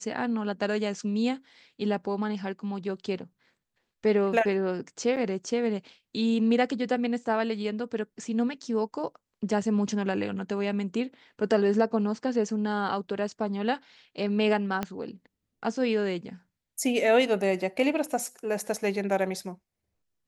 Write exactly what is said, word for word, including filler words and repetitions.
dice, ah, no, la tarde ya es mía y la puedo manejar como yo quiero. Pero, Claro. pero chévere, chévere. Y mira que yo también estaba leyendo, pero si no me equivoco, ya hace mucho no la leo, no te voy a mentir, pero tal vez la conozcas, es una autora española, eh, Megan Maswell. ¿Has oído de ella? Sí, he oído de ella. ¿Qué libro estás, la estás leyendo ahora mismo?